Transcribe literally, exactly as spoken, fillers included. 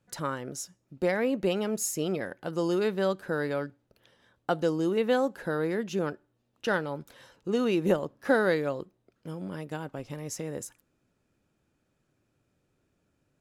times, Barry Bingham Senior of the Louisville Courier of the Louisville Courier Jour- Journal, Louisville Courier. Oh my God, why can't I say this?